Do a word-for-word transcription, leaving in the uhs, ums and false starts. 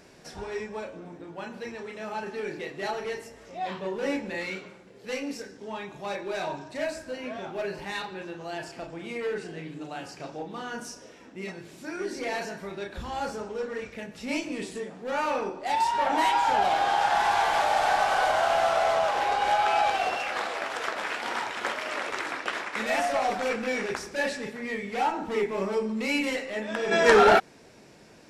We, what, the one thing that we know how to do is get delegates, and believe me, things are going quite well. Just think of what has happened in the last couple of years and even the last couple of months. The enthusiasm for the cause of liberty continues to grow exponentially. And that's all good news, especially for you young people who need it and need it.